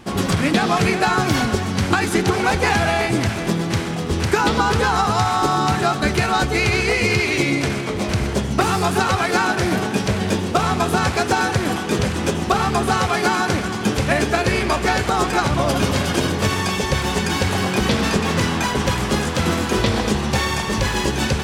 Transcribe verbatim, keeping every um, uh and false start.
Niña bonita, ay, si tú me quieres, como yo, yo te quiero aquí. Vamos a bailar, vamos a cantar, vamos a bailar este ritmo que tocamos.